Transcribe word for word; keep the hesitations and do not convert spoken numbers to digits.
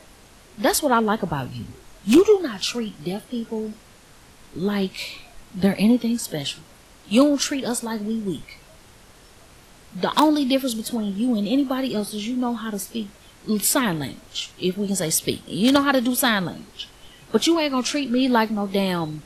That's what I like about you. You do not treat deaf people like they're anything special. You don't treat us like we weak. The only difference between you and anybody else is you know how to speak sign language. If we can say speak. You know how to do sign language. But you ain't gonna treat me like no damn